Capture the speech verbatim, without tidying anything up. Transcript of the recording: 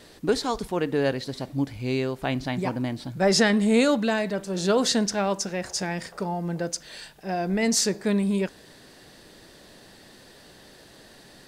bushalte voor de deur is, dus dat moet heel fijn zijn ja, voor de mensen. Wij zijn heel blij dat we zo centraal terecht zijn gekomen. Dat uh, mensen kunnen hier